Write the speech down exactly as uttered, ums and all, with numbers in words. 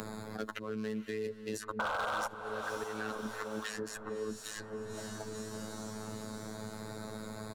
Actualmente es comentarista de la cadena Fox Sports.